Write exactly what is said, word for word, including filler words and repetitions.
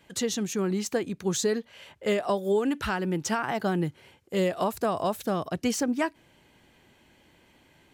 til som journalister i Bruxelles øh, og runde parlamentarikerne øh, oftere og oftere. Og det, som jeg